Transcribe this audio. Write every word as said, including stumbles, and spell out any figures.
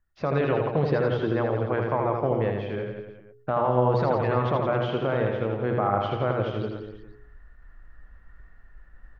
像那种空闲的时间，我就会放到后面去。然后像我平常上班吃饭也是，我会把吃饭的时